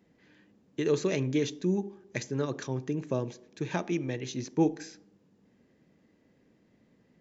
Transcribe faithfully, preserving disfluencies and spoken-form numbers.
It also engaged two external accounting firms to help it manage its books.